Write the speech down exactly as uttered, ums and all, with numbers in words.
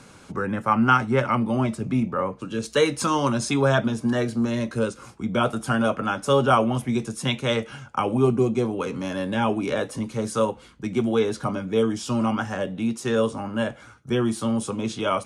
And if I'm not yet, I'm going to be, bro. So just stay tuned and see what happens next, man, because we about to turn up. And I told y'all once we get to ten K, I will do a giveaway, man. And now we at ten K, so the giveaway is coming very soon. I'm going to have details on that very soon, so make sure y'all